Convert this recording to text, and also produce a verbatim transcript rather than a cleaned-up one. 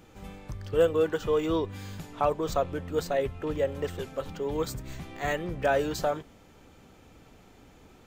Today I'm going to show you how to submit your site to N S Web Stores and drive some